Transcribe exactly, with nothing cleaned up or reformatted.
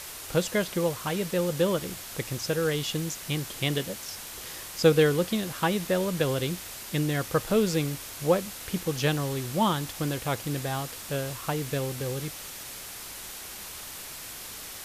PostgreSQL high availability, the considerations and candidates. So they're looking at high availability, and they're proposing what people generally want when they're talking about uh, high availability